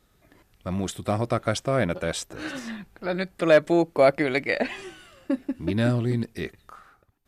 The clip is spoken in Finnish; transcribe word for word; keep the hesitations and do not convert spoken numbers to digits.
Mä muistutan Hotakaista aina tästä. Kyllä nyt tulee puukkoa kylkeen. Minä olin Ek.